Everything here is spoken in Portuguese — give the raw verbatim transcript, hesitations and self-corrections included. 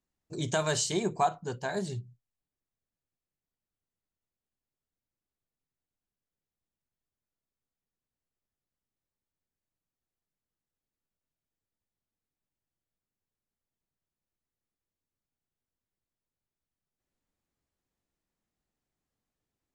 E tava cheio, quatro da tarde?